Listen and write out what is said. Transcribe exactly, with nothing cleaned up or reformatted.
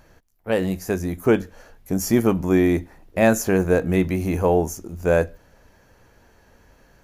Right, and he says you could conceivably answer that maybe he holds that